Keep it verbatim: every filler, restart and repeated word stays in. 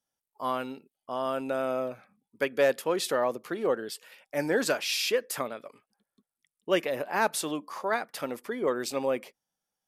on on uh, Big Bad Toy Store, all the pre-orders, and there's a shit ton of them, like an absolute crap ton of pre-orders, and I'm like,